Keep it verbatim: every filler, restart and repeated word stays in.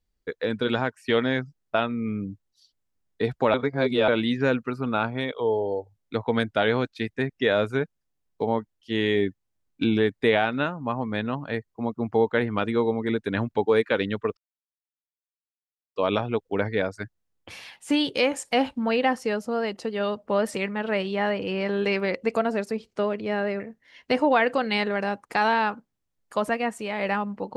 entre las acciones tan esporádicas que realiza el personaje o los comentarios o chistes que hace, como que le te gana más o menos, es como que un poco carismático, como que le tenés un poco de cariño por todas las locuras que hace. Sí, es, es muy gracioso. De hecho, yo puedo decir, me reía de él, de, ver- de conocer su historia, de, de jugar con él, ¿verdad? Cada cosa que hacía era un poco